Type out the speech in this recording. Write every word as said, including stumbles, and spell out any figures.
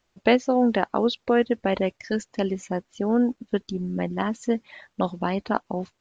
Verbesserung der Ausbeute bei der Kristallisation wird die Melasse noch weiter aufbereitet.